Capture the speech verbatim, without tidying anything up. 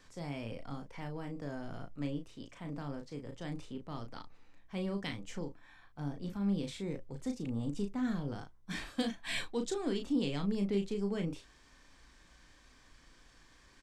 在呃台湾的媒体看到了这个专题报道，很有感触。呃，一方面也是我自己年纪大了，我终有一天也要面对这个问题。